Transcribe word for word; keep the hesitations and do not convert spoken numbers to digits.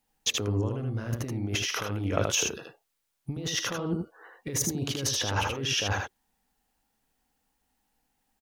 به عنوان مرد مشکان یاد شده. مشکان اسم یکی از شهرهای شهر